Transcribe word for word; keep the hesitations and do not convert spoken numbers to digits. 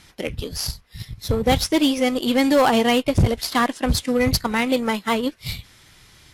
reduce. So that's the reason, even though I write a select star from students command in my Hive,